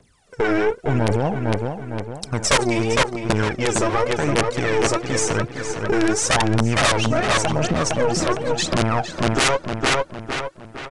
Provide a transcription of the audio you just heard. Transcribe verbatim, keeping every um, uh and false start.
Umowa, umowa, umowa, co w niej jest zawarte, jakie zapisy są nieważne, co można z nią zrobić na